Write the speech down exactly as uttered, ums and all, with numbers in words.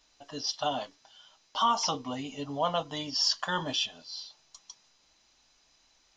at this time, possibly in one of these skirmishes.